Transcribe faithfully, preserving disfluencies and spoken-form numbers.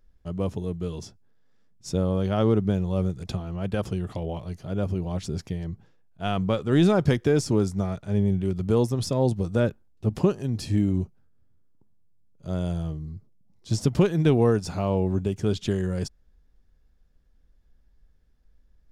my Buffalo Bills. So like I would have been eleven at the time. I definitely recall like I definitely watched this game. Um, but the reason I picked this was not anything to do with the Bills themselves, but that to put into, um, just to put into words how ridiculous Jerry Rice